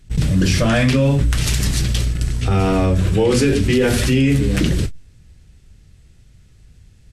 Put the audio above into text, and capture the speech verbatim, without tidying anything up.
The triangle, uh, what was it, B F D?